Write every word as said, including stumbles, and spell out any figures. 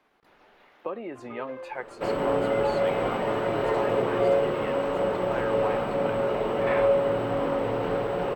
Buddy is a young Texas gospel singer who has divorced at the end of his entire lifetime.